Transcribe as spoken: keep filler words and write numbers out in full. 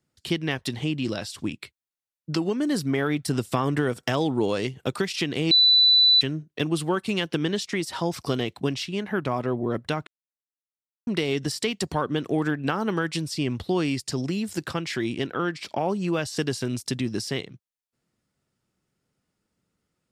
kidnapped in Haiti last week. The woman is married to the founder of Elroy, a Christian aid organization, and was working at the ministry's health clinic when she and her daughter were abducted. The same day, the State Department ordered non-emergency employees to leave the country and urged all U S citizens to do the same.